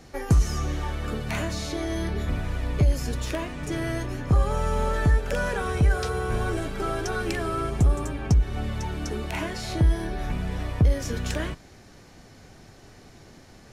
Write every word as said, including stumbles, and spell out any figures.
Compassion is attractive. Oh, look good on you, look good on you. Compassion is attractive.